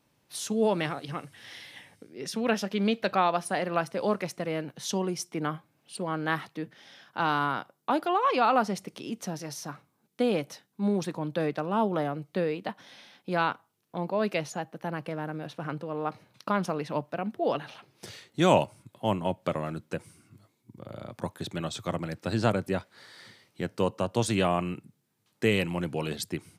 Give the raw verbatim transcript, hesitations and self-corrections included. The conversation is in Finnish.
Suomea ihan suuressakin mittakaavassa erilaisten orkesterien solistina sua on nähty. Ää, aika laaja-alaisestikin itse asiassa teet muusikon töitä, laulajan töitä. Ja onko oikeassa, että tänä keväänä myös vähän tuolla Kansallisoopperan puolella? Joo, on oopperalla nyt äh, prokkis menossa Karmelietta sisaret ja, ja tuota, tosiaan teen monipuolisesti